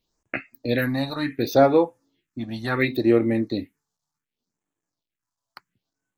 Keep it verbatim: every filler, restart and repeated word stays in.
Era negro y pesado y brillaba interiormente.